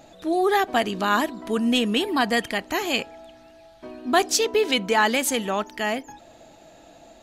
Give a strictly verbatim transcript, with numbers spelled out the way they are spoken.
पूरा परिवार बुनने में मदद करता है। बच्चे भी विद्यालय से लौटकर